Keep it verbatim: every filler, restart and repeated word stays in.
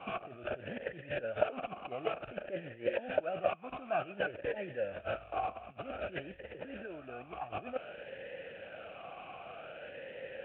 c'est votre diffuseur officiel spécialisé en quad motomarine et slider. Bière Spirit, rue de Hologne à Venise.